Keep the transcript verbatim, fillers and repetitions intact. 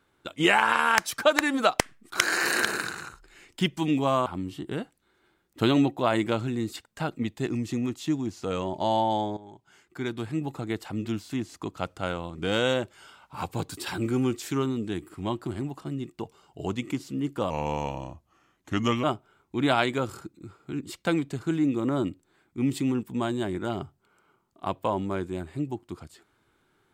이야, 축하드립니다. 기쁨과 잠시 예? 저녁 먹고 아이가 흘린 식탁 밑에 음식물 치우고 있어요. 어, 그래도 행복하게 잠들 수 있을 것 같아요. 네, 아파트 잔금을 치렀는데 그만큼 행복한 일이 또 어디 있겠습니까? 아, 게다가 우리 아이가 흘, 식탁 밑에 흘린 거는 음식물뿐만이 아니라 아빠 엄마에 대한 행복도 같이.